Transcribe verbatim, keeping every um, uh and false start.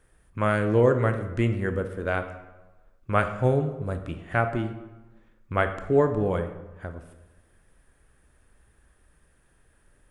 My Lord might have been here but for that. My home might be happy. My poor boy have a